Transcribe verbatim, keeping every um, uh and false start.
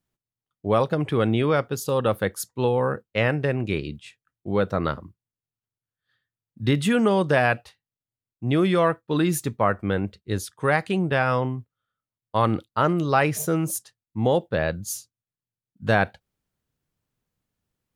Welcome to a new episode of Explore and Engage with Anam. Did you know that New York Police Department is cracking down on unlicensed mopeds that